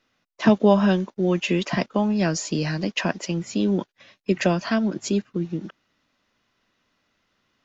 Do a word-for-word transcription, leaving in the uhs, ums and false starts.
透過向僱主提供有時限的財政支援，協助他們支付員工